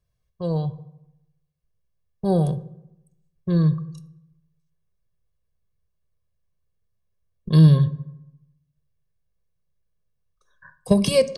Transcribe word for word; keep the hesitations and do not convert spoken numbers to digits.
어, 어, 응, 응. 거기에